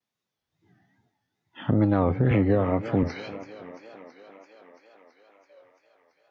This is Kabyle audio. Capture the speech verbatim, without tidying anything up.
Ḥemmleɣ tuccga ɣef udfel.